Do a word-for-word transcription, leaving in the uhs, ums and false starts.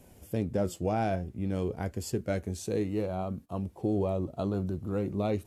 I think that's why, you know, I could sit back and say, yeah, I'm, I'm cool. I, I lived a great life.